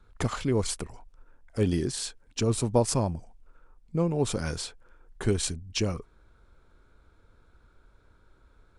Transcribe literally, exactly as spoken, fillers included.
Cagliostro, alias Joseph Balsamo, known also as Cursed Joe.